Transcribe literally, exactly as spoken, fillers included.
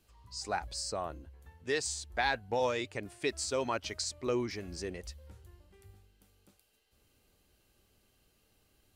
Slap Son. This bad boy can fit so much explosions in it.